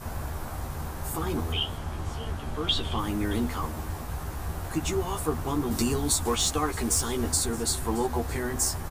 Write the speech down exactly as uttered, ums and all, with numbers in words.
Finally, instead of diversifying your income, could you offer bundle deals or start a consignment service for local parents?